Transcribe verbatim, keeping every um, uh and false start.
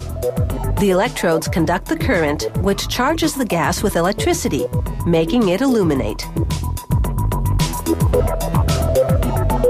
The electrodes conduct the current, which charges the gas with electricity, making it illuminate.